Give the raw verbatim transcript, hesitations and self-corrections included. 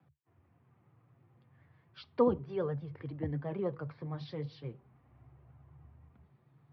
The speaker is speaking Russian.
Что делать, если ребенок орет, как сумасшедший?